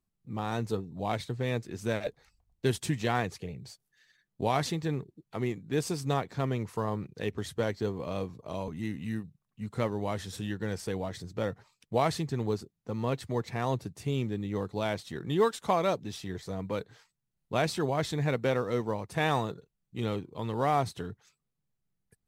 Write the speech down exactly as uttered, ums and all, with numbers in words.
minds of Washington fans is that there's two Giants games. Washington, I mean, this is not coming from a perspective of, oh, you you you cover Washington, so you're going to say Washington's better. Washington was the much more talented team than New York last year. New York's caught up this year some, but last year Washington had a better overall talent, you know, on the roster.